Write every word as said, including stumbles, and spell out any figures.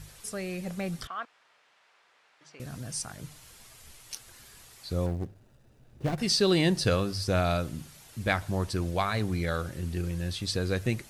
had made comments on this side. So Kathy Ciliento is uh, back more to why we are doing this. She says, I think